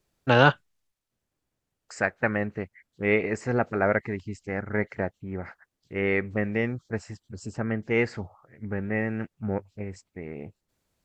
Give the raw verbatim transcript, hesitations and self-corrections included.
Nada. Exactamente, eh, esa es la palabra que dijiste, recreativa. Eh, venden precis- precisamente eso, venden mo- este,